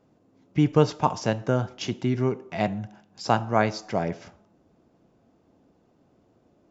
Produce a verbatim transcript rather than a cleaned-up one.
People's Park Centre Chitty Road and Sunrise Drive